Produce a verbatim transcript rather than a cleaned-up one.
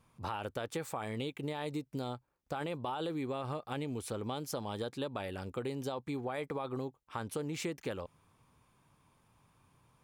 भारताचे फाळणेक न्याय दितना ताणें बालविवाह आनी मुसलमान समाजांतल्या बायलांकडेन जावपी वायट वागणूक हांचो निशेध केलो.